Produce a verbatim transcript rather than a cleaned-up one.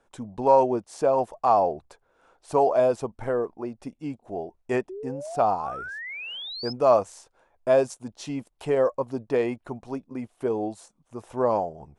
to blow itself out, so as apparently to equal it in size. And thus, as the chief care of the day completely fills the throne,